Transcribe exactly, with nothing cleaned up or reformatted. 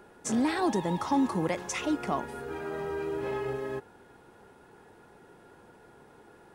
It's louder than Concorde at takeoff.